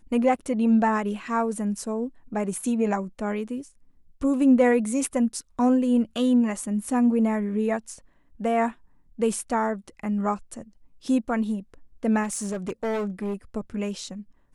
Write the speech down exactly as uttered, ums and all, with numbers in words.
neglected in body, house, and soul by the civil authorities, proving their existence only in aimless and sanguinary riots, there they starved and rotted, heap on heap, the masses of the old Greek population,